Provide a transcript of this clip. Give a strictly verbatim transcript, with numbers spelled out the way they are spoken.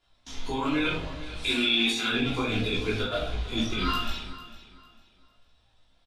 Corner en el escenario para interpretar el tema.